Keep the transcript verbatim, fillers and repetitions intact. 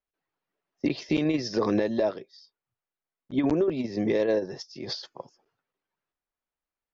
Tikti-nni izedɣen allaɣ-is, yiwen ur yezmir ad as-tt-yesfeḍ.